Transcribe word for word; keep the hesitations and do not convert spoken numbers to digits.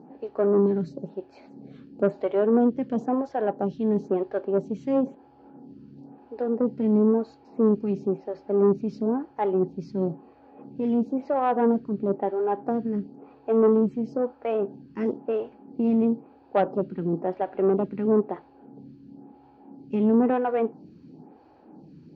y con números egipcios. Posteriormente pasamos a la página ciento dieciséis, donde tenemos cinco incisos, del inciso A al inciso E. Y el inciso A van a completar una tabla. En el inciso B al E vienen cuatro preguntas. La primera pregunta, el número noventa